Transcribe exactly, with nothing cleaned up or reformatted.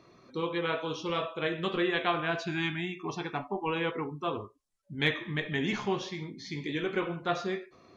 Todo que la consola tra no traía cable H D M I, cosa que tampoco le había preguntado. Me, me, me dijo, sin, sin que yo le preguntase,